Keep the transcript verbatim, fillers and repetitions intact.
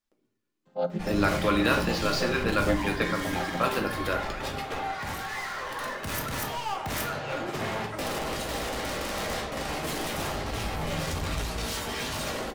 En la actualidad es la sede de la Biblioteca Municipal de la ciudad.